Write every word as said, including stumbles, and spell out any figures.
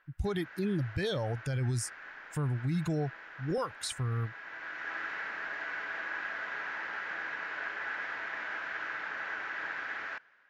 put it in the bill that it was for legal works, for